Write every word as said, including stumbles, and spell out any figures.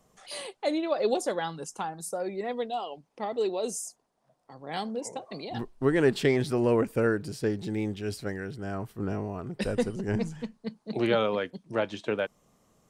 And you know what? It was around this time, so you never know. Probably was around this time, yeah. We're going to change the lower third to say Janine Just Fingers now from now on. That's what it's going to say. We got to, like, register that.